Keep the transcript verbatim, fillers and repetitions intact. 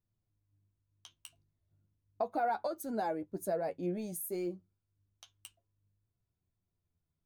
Ọkara otu narị pụtara iri ise.